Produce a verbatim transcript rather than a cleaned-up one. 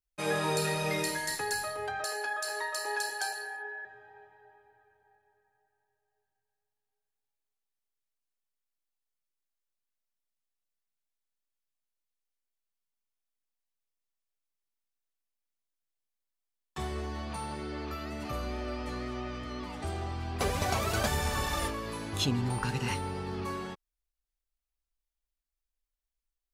君のおかげで